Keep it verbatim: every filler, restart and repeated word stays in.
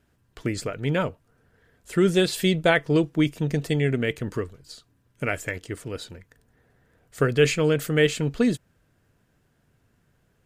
please let me know. Through this feedback loop, we can continue to make improvements. And I thank you for listening. For additional information, please